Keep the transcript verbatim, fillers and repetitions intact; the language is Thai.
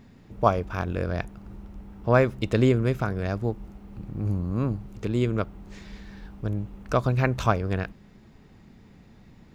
ปล่อยผ่านเลยไปเพราะว่าอิตาลีมันไม่ฟังอยู่แล้วพวกอิตาลีมันแบบมันก็ค่อนข้างถอยเหมือนกันนะ